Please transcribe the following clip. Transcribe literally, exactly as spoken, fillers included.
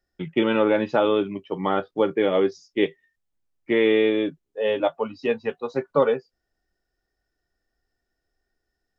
el crimen organizado es mucho más fuerte a veces que, que eh, la policía en ciertos sectores.